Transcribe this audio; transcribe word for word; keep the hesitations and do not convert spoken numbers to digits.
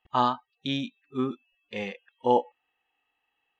あいうえお。